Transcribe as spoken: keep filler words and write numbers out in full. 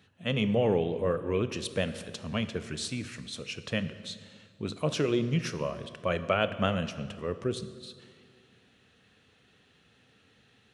Any moral or religious benefit I might have received from such attendance was utterly neutralized by bad management of our prisons.